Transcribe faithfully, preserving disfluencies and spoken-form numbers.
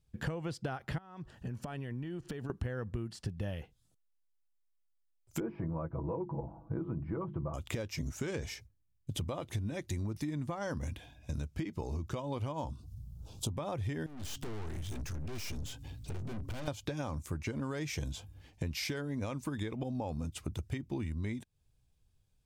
Tecovas dot com and find your new favorite pair of boots today. Fishing like a local isn't just about catching fish. It's about connecting with the environment and the people who call it home. It's about hearing the stories and traditions that have been passed down for generations and sharing unforgettable moments with the people you meet